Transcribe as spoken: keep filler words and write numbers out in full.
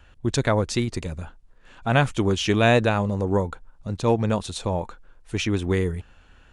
We took our tea together, and afterwards she lay down on the rug and told me not to talk, for she was weary.